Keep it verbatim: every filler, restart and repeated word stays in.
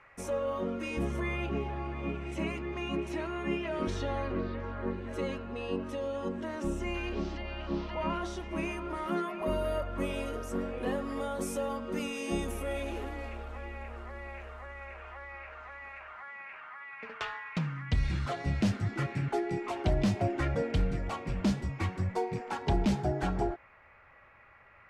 So be free, take me to the ocean, take me to the sea, wash away my worries, let my soul be free.